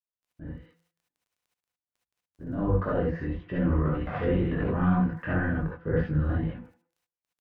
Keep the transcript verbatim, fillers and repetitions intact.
The Noah crisis generally faded around the turn of the first millennium.